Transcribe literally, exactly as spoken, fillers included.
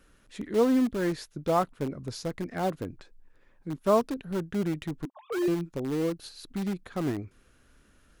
She early embraced the doctrine of the Second Advent, and felt it her duty to proclaim the Lord's speedy coming.